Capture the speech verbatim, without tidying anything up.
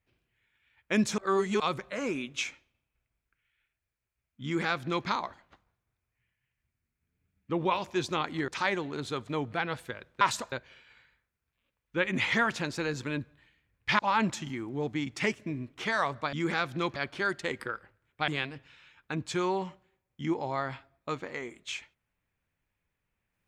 Until you're of age, you have no power. The wealth is not your title, is of no benefit. The, the inheritance that has been passed on to you will be taken care of by you have no caretaker by again until you are of age.